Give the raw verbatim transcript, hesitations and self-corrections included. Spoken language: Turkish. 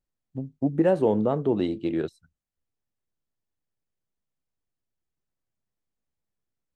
Bu, bu biraz ondan dolayı geliyor.